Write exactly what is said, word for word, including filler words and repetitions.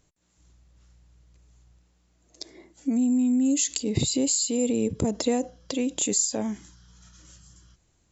мимимишки все серии подряд три часа